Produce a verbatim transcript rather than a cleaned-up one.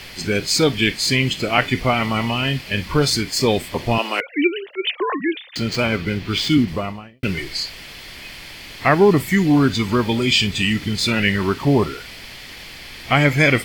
That subject seems to occupy my mind and press itself upon my feelings the strongest since I have been pursued by my enemies. I wrote a few words of revelation to you concerning a recorder. I have had a